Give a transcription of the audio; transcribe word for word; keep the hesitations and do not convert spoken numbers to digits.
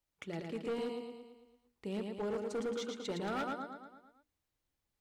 म्हटल्यार कितें? तें परत चलूंक शकचें ना?